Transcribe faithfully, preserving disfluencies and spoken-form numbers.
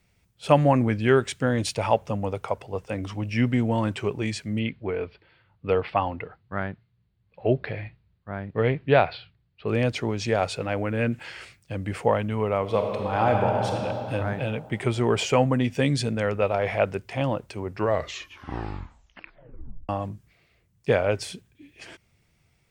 someone with your experience to help them with a couple of things, would you be willing to at least meet with their founder? Right. Okay. Right. Right? Yes. So the answer was yes. And I went in, and before I knew it, I was up to my eyeballs in it. And, right. and it, because there were so many things in there that I had the talent to address. Um, yeah, it's,